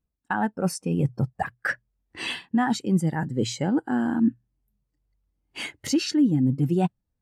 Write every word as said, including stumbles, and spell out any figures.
Ale prostě je to tak. Náš inzerát vyšel a přišly jen dvě